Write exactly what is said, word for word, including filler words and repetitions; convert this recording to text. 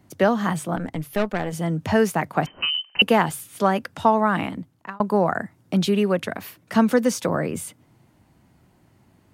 Bill Haslam and Phil Bredesen posed that question. Guests like Paul Ryan, Al Gore, and Judy Woodruff come for the stories